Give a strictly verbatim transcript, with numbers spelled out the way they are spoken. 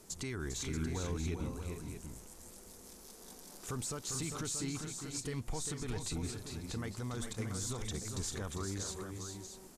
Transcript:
mysteriously well hidden. From such secrecy stem possibilities to make the most exotic discoveries.